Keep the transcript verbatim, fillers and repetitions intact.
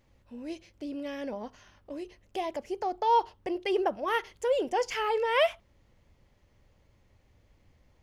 อุ้ยทีมงานเหรออุ้ยแกกับพี่โตโต้เป็นทีมแบบว่าเจ้าหญิงเจ้าชายไหม